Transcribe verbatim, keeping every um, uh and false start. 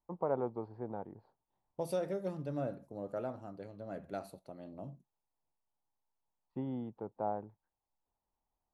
para los dos escenarios. O sea, creo que es un tema de, como lo que hablamos antes, es un tema de plazos también, ¿no? Sí, total.